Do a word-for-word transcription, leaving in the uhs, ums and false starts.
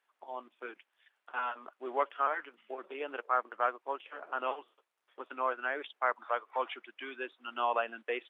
on food. Um, we worked hard in four B in the Department of Agriculture and also with the Northern Irish Department of Agriculture to do this on an all-island basis.